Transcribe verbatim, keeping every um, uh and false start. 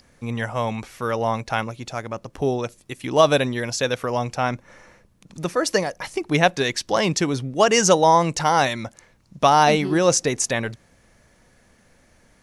in your home for a long time, like you talk about the pool, if if you love it and you're going to stay there for a long time, the first thing I, I think we have to explain too is what is a long time by mm-hmm. real estate standards.